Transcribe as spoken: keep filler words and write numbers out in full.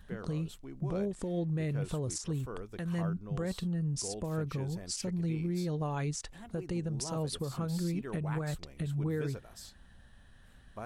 We would, both old men fell asleep, and then Breton and Spargo and suddenly chickadees. realized and that they themselves were hungry and wet and weary.